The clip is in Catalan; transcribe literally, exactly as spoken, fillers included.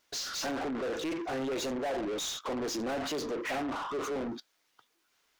s'han convertit en llegendàries, com les imatges de Camp Profund.